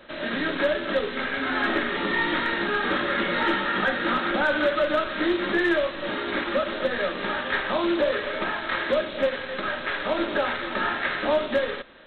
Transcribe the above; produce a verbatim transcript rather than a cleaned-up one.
Touchdown. On the day. Touchdown. On the top. On the day.